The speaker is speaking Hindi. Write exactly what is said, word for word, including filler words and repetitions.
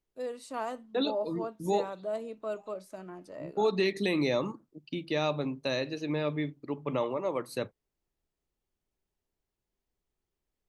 फिर शायद चलो बहुत वो ज्यादा ही पर पर्सन आ वो जाएगा। देख लेंगे हम कि क्या बनता है। जैसे मैं अभी ग्रुप बनाऊंगा ना व्हाट्सएप,